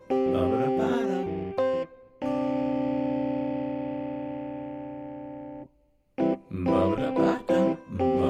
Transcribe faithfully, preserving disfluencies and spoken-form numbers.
Ba-ba-da-ba-da.